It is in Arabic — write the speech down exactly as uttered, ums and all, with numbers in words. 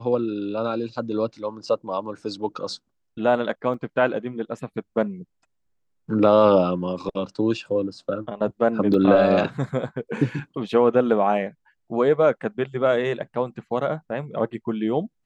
هو اللي انا عليه لحد دلوقتي، اللي هو من ساعه ما عمل فيسبوك اصلا. لا انا الاكونت بتاعي القديم للاسف اتبند. لا ما غيرتوش خالص، فاهم. انا الحمد اتبند ف لله يعني. مش هو ده اللي معايا. وايه بقى كاتبين لي بقى ايه الاكونت في ورقه، فاهم، اجي كل يوم